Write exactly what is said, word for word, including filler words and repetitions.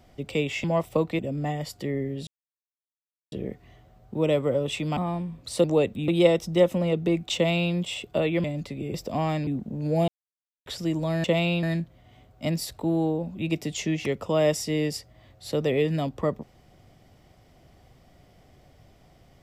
education, more focused, a master's or whatever else you might. Um, so what? You, yeah, it's definitely a big change. Uh, you're meant to get on. You want to actually learn change in school. You get to choose your classes, so there is no prep.